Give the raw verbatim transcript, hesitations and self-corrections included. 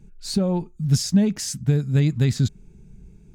So the snakes, the, they they